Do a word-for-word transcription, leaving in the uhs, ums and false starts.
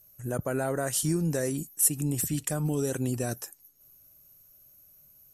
La palabra Hyundai significa modernidad.